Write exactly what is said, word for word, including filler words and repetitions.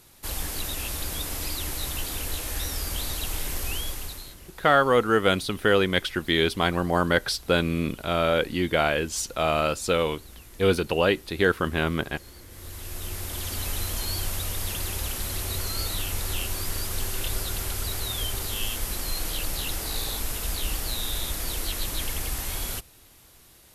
Car Road Revenge, some fairly mixed reviews. Mine were more mixed than uh, you guys, uh, so it was a delight to hear from him.